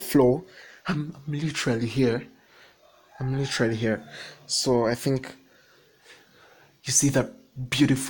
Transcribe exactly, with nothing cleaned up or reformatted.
flow. I'm, I'm literally here. I'm literally here. So I think you see that beautiful